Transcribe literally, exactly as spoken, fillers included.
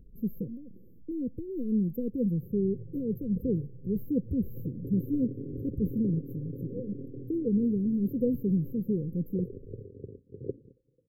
是什么？那当然，你在电子书要这样做不是不行，可是它不是那么直接，所以我们人还是跟实体世界有一个接触。